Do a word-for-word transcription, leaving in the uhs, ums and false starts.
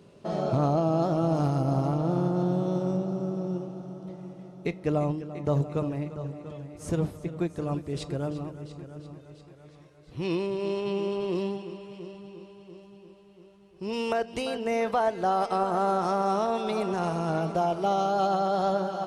एक कलाम दा हुक्म है, सिर्फ एक कोई कलाम पेश कराना। मदीने वाला आमिना दाला